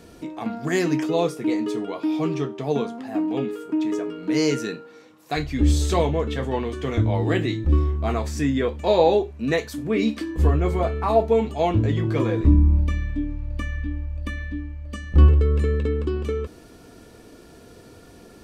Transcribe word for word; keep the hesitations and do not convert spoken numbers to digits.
I'm really close to getting to one hundred dollars per month, which is amazing. Thank you so much everyone who's done it already. And I'll see you all next week for another album on a ukulele.